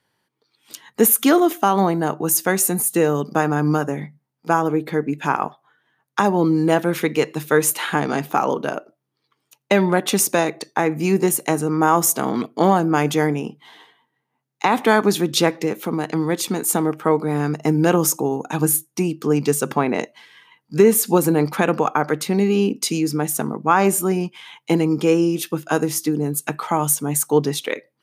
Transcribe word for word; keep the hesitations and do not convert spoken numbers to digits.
The skill of following up was first instilled by my mother, Valerie Kirby Powell. I will never forget the first time I followed up. In retrospect, I view this as a milestone on my journey. After I was rejected from an enrichment summer program in middle school, I was deeply disappointed. This was an incredible opportunity to use my summer wisely and engage with other students across my school district.